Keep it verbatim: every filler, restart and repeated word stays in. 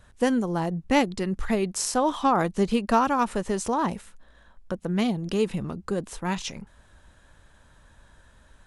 Then the lad begged and prayed so hard that he got off with his life, but the man gave him a good thrashing.